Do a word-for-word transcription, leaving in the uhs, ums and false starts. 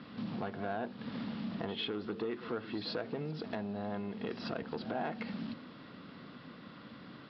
like that, and it shows the date for a few seconds, and then it cycles back.